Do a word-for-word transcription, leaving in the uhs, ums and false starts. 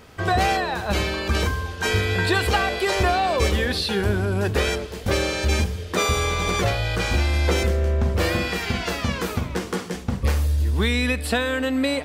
Just like you know you should. You're really turning me